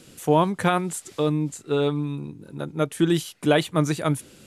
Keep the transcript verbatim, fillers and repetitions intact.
formen kannst und ähm, na- natürlich gleicht man sich an